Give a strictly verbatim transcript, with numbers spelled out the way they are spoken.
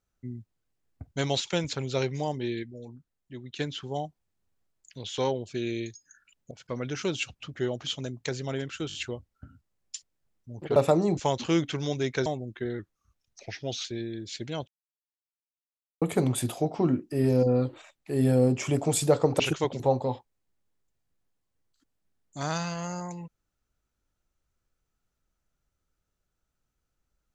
Mmh. Même en semaine, ça nous arrive moins, mais bon, les week-ends, souvent, on sort, on fait on fait pas mal de choses, surtout qu'en plus, on aime quasiment les mêmes choses, tu vois? Donc, Pour heu, ta famille? on fait un truc, tout le monde est quasiment donc heu, franchement, c'est c'est bien. Ok, donc c'est trop cool. Et, euh, et euh, tu les considères comme ta À chaque fois famille qu'on ou pas encore? ah!